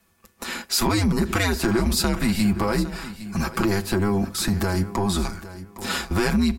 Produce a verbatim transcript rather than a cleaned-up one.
Svojim nepriateľom sa vyhýbaj a na priateľov si daj pozor. Verný